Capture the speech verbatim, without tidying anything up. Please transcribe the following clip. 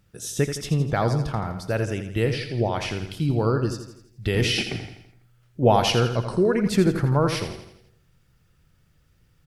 sixteen thousand times. That is a dishwasher. The key word is dishwasher. According to the commercial,